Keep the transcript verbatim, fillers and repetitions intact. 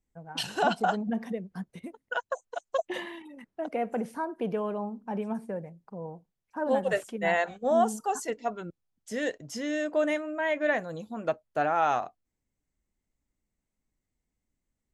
のが自分の中でもあってなんかやっぱり賛否両論ありますよね。こうサウナが好きな、そうですね、もう少し、うん、多分じゅう、じゅうごねんまえぐらいの日本だったら